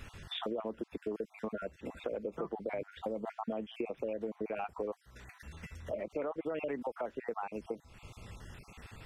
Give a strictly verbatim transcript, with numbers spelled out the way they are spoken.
Sappiamo tutti che questo un attimo sarebbe proprio bello, sarebbe una magia, sarebbe un miracolo, eh, però bisogna rimboccarsi le maniche.